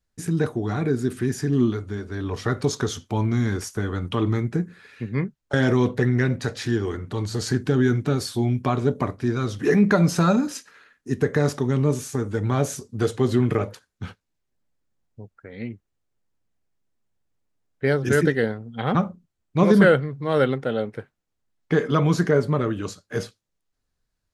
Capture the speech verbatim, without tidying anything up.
difícil de jugar, es difícil de, de los retos que supone este, eventualmente, Ujú. pero te engancha chido. Entonces sí te avientas un par de partidas bien cansadas y te quedas con ganas eh, de más después de un rato. Ok. Fíjate, Y fíjate sí, que, ajá, ah, no, no sé, dime, no, adelante, adelante. que la música es maravillosa, eso.